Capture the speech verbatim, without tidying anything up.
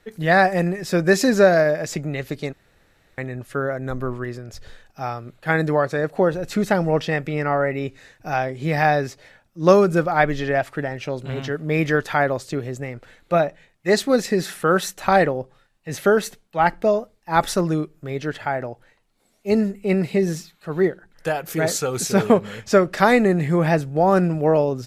Yeah, and so this is a, a significant and for a number of reasons. Um, Kaynan Duarte, of course, a two-time world champion already. Uh, he has loads of I B J J F credentials, major mm-hmm. major titles to his name. But this was his first title, his first black belt absolute major title in in his career. That feels right? so silly. So, to me. so Kaynan, who has won worlds